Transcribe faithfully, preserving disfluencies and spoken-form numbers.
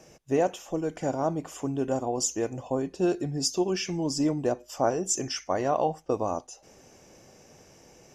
Wertvolle Keramikfunde daraus werden heute im Historischen Museum der Pfalz in Speyer aufbewahrt.